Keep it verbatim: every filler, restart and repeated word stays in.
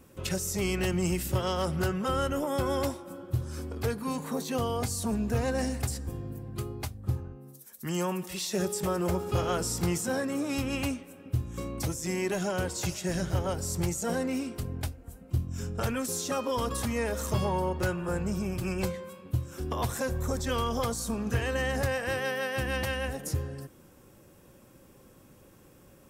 کسی نمیفهمه منو، بگو کجاست دلت؟ میام پیشت منو پس میزنی، تو زیر هرچی که هست میزنی. هنوز شبا توی خواب منی، آخه کجاست دلت؟